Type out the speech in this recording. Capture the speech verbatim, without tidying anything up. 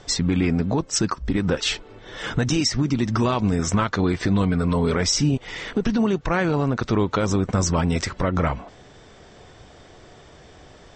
юбилейный год цикл передач. Надеясь выделить главные знаковые феномены «Новой России», мы придумали правила, на которые указывает название этих программ.